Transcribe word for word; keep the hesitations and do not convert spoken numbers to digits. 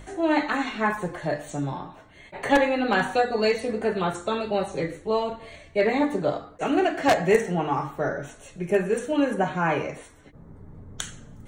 At this point, I have to cut some off. Cutting into my circulation because my stomach wants to explode. Yeah, they have to go. I'm gonna cut this one off first because this one is the highest.